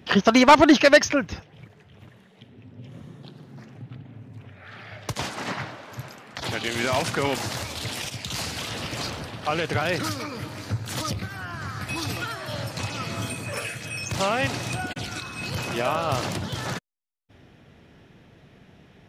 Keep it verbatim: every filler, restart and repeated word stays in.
Kriegt doch die Waffe nicht gewechselt! Ich hab den wieder aufgehoben. Alle drei. Nein! Ja!